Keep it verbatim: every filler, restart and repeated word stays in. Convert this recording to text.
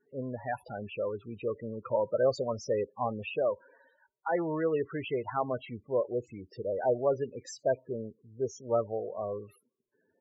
in the halftime show, as we jokingly call it, but I also want to say it on the show. I really appreciate how much you brought with you today. I wasn't expecting this level of